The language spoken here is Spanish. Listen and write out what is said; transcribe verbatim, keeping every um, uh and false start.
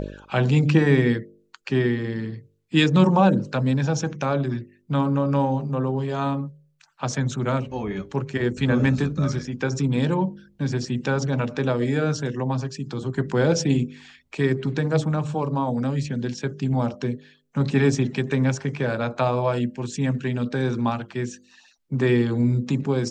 Alguien que, que, y es normal, también es aceptable, no, no, no, no lo voy a, a censurar, Obvio, porque todo es finalmente aceptable. necesitas dinero, necesitas ganarte la vida, ser lo más exitoso que puedas y que tú tengas una forma o una visión del séptimo arte no quiere decir que tengas que quedar atado ahí por siempre y no te desmarques de un tipo de